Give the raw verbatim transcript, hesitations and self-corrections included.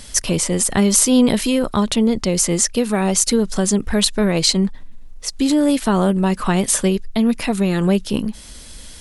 cases, I have seen a few alternate doses give rise to a pleasant perspiration, speedily followed by quiet sleep and recovery on waking.